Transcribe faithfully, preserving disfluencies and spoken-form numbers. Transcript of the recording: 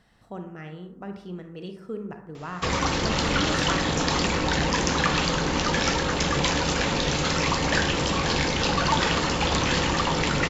คนไหมบางทีมันไม่ได้ขึ้นแบบหรือว่า